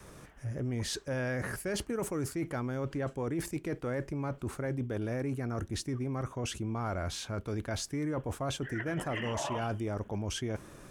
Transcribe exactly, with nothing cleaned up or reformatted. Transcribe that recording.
Εμείς ε, χθες πληροφορηθήκαμε ότι απορρίφθηκε το αίτημα του Φρέντι Μπελέρη για να ορκιστεί δήμαρχος Χιμάρας. Το δικαστήριο αποφάσισε ότι δεν θα δώσει άδεια ορκομοσία